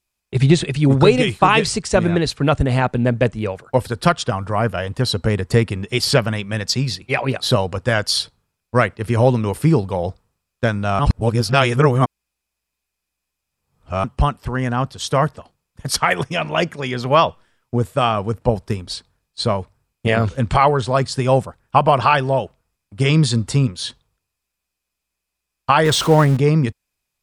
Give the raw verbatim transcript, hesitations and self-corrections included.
If you just if you well, waited get, five, get, six, seven yeah. minutes for nothing to happen, then bet the over. Or if it's a touchdown drive, I anticipate it taking eight, seven, eight minutes easy. Yeah, oh yeah. So, but that's right. If you hold them to a field goal, then uh, oh. well, because now you throw him uh, punt three and out to start though. That's highly unlikely as well with uh, with both teams. So yeah, and, and Powers likes the over. How about high low games and teams? Highest scoring game you.